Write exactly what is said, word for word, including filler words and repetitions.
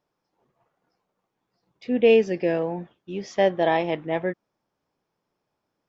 Two days ago, you said that I had never